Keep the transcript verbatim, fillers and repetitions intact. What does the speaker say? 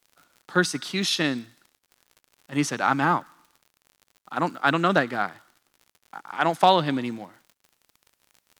persecution. And he said, I'm out. I don't, I don't know that guy. I don't follow him anymore.